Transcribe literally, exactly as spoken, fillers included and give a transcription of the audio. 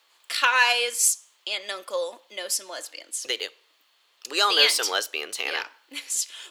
Kai's aunt and uncle know some lesbians. They do. We all the know end. some lesbians, Hannah. Yeah.